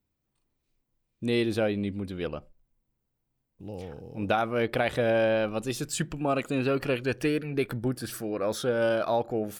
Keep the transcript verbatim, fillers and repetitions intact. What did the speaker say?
Nee, dat zou je niet moeten willen. Lol. Want daar krijgen, wat is het, supermarkten en zo, krijgen de tering dikke boetes voor als uh, alcohol